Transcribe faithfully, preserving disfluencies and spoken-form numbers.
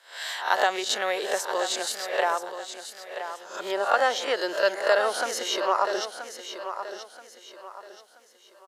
A tam většinou je i ta společnost v právu. A mě napadá ještě jeden trend, kterého jsem si všimla a to